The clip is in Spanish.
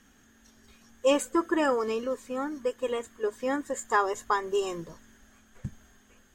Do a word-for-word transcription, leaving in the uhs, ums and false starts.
Esto creó una ilusión de que la explosión se estaba expandiendo.